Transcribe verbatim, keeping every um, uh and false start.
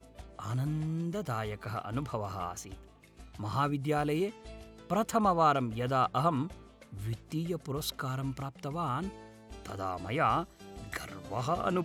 आनन्ददायकः अनुभवः आसीत्। महाविद्यालये प्रथमवारं यदा अहं वित्तीयपुरस्कारं प्राप्तवान् तदा मया गर्वः अनुभूतः।